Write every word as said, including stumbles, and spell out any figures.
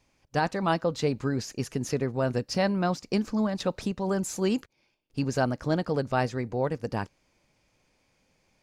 Doctor Michael J. Breus is considered one of the ten most influential people in sleep. He was on the clinical advisory board of the Doctor